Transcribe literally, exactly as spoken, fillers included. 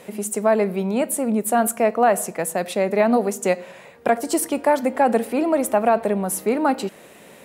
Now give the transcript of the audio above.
Фестиваля в Венеции «Венецианская классика», сообщает РИА Новости. Практически каждый кадр фильма реставраторы Мосфильма